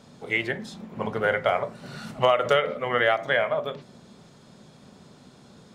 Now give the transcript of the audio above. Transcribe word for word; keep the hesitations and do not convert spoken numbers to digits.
Agents നമുക്ക് നേരിട്ടാണ്. അപ്പോൾ അടുത്ത നമ്മുടെ യാത്രയാണ് അത്.